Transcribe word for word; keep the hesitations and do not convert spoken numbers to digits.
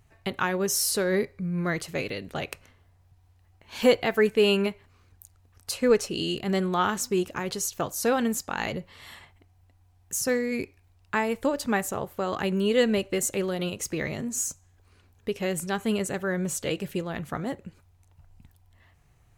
And I was so motivated, like hit everything to a T. And then last week I just felt so uninspired. So I thought to myself, well, I need to make this a learning experience because nothing is ever a mistake if you learn from it.